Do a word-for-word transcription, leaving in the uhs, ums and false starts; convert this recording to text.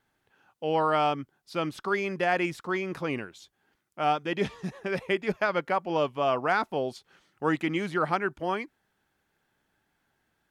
or um, some Screen Daddy screen cleaners. Uh, they do they do have a couple of uh, raffles where you can use your one hundred point